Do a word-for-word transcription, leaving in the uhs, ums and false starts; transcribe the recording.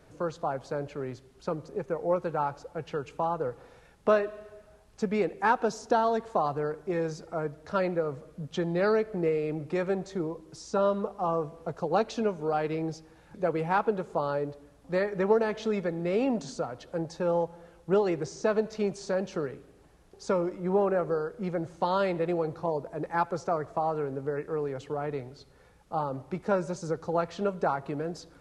first five centuries, some, if they're Orthodox, a church father. But to be an apostolic father is a kind of generic name given to some of a collection of writings that we happen to find. They, they weren't actually even named such until really the seventeenth century. So you won't ever even find anyone called an apostolic father in the very earliest writings, um, because this is a collection of documents